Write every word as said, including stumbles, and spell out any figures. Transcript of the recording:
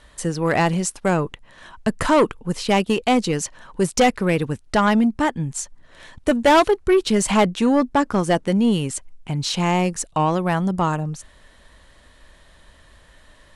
were at his throat. A coat with shaggy edges was decorated with diamond buttons. The velvet breeches had jeweled buckles at the knees and shags all around the bottoms.